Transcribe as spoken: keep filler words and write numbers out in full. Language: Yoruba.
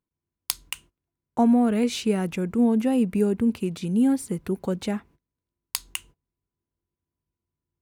Ọmọ rẹ̀ ṣe àjọ̀dún ọjọ́ ìbí ọdún kejì ní ọ̀sẹ̀ tó kọjá.